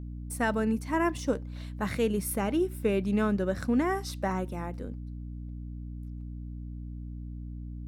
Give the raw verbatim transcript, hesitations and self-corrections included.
عصبانی ترم شد و خیلی سریع فردیناندو به خونه‌اش برگردوند.